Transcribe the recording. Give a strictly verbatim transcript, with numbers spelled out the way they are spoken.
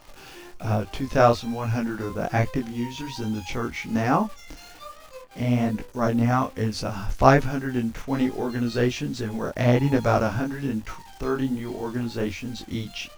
Uh, two thousand one hundred are the active users in the church now. And right now it's uh, five hundred twenty organizations, and we're adding about one hundred thirty new organizations each